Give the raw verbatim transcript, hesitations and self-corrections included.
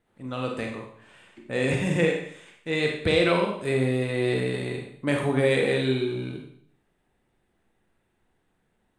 No lo tengo. Eh, eh, pero eh, me jugué el,